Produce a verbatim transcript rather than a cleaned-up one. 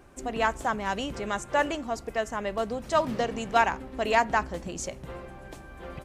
ફરિયાદ સામે આવી, જેમાં સ્ટર્લિંગ હોસ્પિટલ સામે વધુ ચૌદ દર્દી દ્વારા ફરિયાદ દાખલ થઈ છે।